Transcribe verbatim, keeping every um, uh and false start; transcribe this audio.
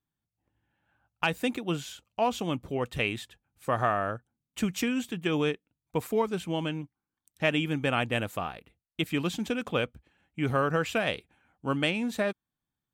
I think it was also in poor taste for her to choose to do it before this woman had even been identified. If you listen to the clip, you heard her say, remains have